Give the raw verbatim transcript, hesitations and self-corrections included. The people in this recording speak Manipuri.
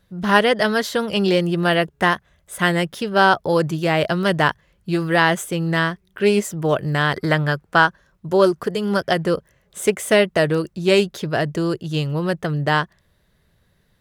ꯚꯥꯔꯠ ꯑꯃꯁꯨꯡ ꯏꯪꯂꯦꯟꯒꯤ ꯃꯔꯛꯇ ꯁꯥꯟꯅꯈꯤꯕ ꯑꯣ ꯗꯤ ꯑꯥꯏ ꯑꯃꯗ ꯌꯨꯕꯔꯥꯖ ꯁꯤꯡꯅ ꯀ꯭ꯔꯤꯁ ꯕ꯭ꯔꯣꯗꯅ ꯂꯪꯉꯛꯄ ꯕꯣꯜ ꯈꯨꯗꯤꯡꯃꯛ ꯑꯗꯨ ꯁꯤꯛꯁꯔ ꯇꯔꯨꯛ ꯌꯩꯈꯤꯕ ꯑꯗꯨ ꯌꯦꯡꯕ ꯃꯇꯝꯗ